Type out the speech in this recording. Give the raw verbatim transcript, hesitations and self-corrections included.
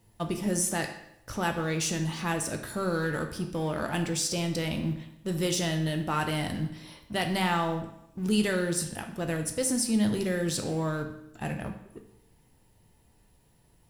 because that collaboration has occurred or people are understanding the vision and bought in, that now leaders, whether it's business unit leaders or, I don't know,